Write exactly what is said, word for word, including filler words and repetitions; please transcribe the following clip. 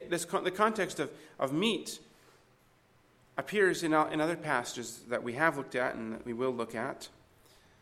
This the context of, of meat appears in, in other passages that we have looked at and that we will look at.